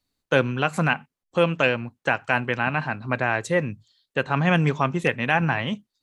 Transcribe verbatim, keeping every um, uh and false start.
เติมลักษณะเพิ่มเติมจากการเป็นร้านอาหารธรรมดาเช่นจะทำให้มันมีความพิเศษในด้านไหน